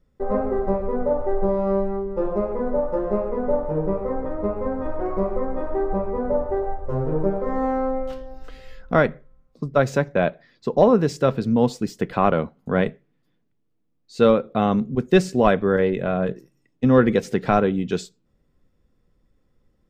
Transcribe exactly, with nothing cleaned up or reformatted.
All right, let's dissect that. So all of this stuff is mostly staccato, right? So um, with this library, uh, in order to get staccato, you just